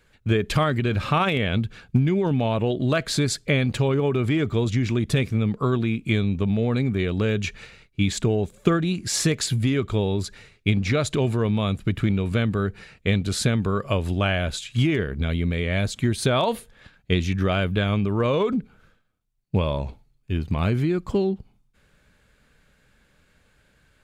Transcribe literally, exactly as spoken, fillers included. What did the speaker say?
They targeted high-end, newer model Lexus and Toyota vehicles, usually taking them early in the morning. They allege he stole thirty-six vehicles in just over a month between November and December of last year. Now, you may ask yourself, as you drive down the road, well, is my vehicle